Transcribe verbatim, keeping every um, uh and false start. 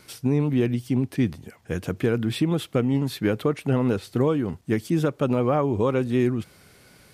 Snym Wielkim Tydniom. Это передусім успамін святочнага настрою, які запанаваў у горадзе Єрусалим.